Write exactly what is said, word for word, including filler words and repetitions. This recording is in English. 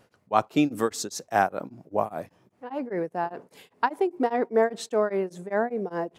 Joaquin versus Adam. Why? I agree with that. I think mar marriage story is very much